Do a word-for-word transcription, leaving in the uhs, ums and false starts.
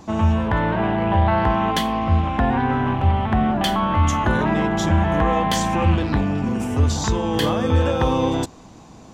twenty-two grubs from beneath the soil.